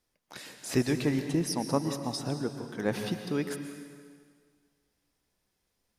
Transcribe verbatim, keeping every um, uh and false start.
Ces deux qualités sont indispensables pour que la phytoextraction